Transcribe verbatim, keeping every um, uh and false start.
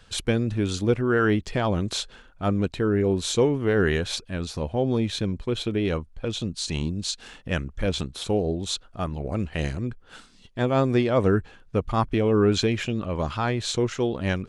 spend his literary talents on materials so various as the homely simplicity of peasant scenes and peasant souls on the one hand, and on the other the popularization of a high social and